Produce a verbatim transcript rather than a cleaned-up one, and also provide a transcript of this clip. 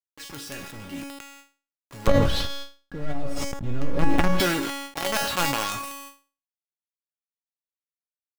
six percent from D. Gross. Gross. You know, and after all that time off,